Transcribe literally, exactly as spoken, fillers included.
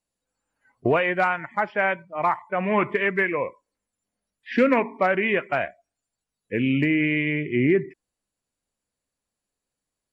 وإذا انحشد راح تموت إبله. شنو الطريقة اللي يد